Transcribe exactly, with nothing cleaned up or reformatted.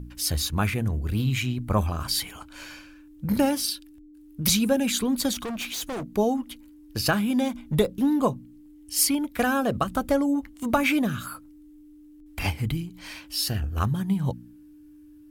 se smaženou rýží prohlásil. Dnes, dříve než slunce skončí svou pouť, zahyne de Ingo, syn krále batatelů v bažinách. Tehdy se Lamanyho